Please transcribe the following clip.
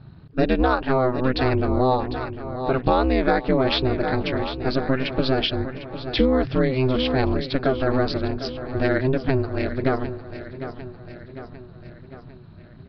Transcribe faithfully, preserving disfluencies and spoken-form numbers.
They did not, however, retain them long, but upon the evacuation of the country as a British possession, two or three English families took up their residence there independently of the government.